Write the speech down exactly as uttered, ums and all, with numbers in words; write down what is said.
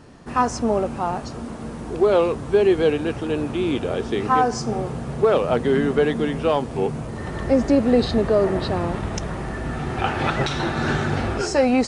How small a part? Well, very, very little indeed, I think. How it, small? Well, I'll give you a very good example. Is devolution a golden shower? So you